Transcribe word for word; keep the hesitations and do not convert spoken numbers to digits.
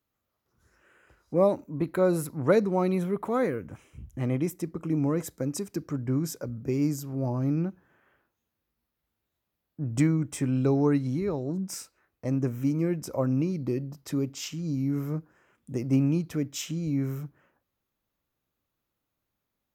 Well, because red wine is required, and it is typically more expensive to produce a base wine due to lower yields, and the vineyards are needed to achieve, they, they need to achieve